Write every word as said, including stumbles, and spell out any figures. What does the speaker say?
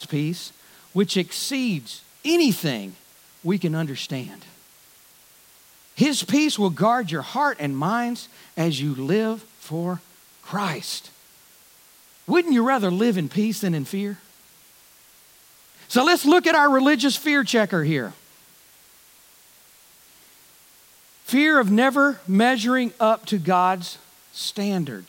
peace, which exceeds anything we can understand. His peace will guard your heart and minds as you live for Christ. Wouldn't you rather live in peace than in fear? So let's look at our religious fear checker here. Fear of never measuring up to God's standards.